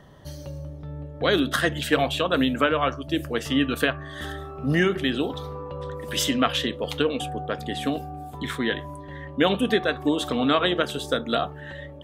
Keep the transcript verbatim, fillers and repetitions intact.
Ouais, de très différenciant, d'amener une valeur ajoutée pour essayer de faire mieux que les autres. Et puis si le marché est porteur, on ne se pose pas de questions, il faut y aller. Mais en tout état de cause, quand on arrive à ce stade-là,